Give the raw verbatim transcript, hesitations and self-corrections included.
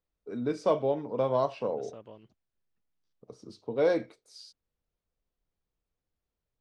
Lissabon oder Warschau? Lissabon. Das ist korrekt.